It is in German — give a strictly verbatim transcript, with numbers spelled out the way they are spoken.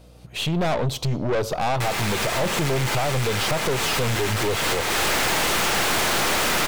China und die U S A hatten mit autonom fahrenden Shuttles schon den Durchbruch.